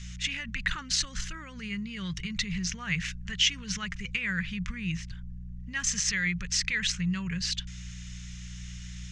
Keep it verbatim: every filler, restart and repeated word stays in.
She had become so thoroughly annealed into his life that she was like the air he breathed, necessary but scarcely noticed.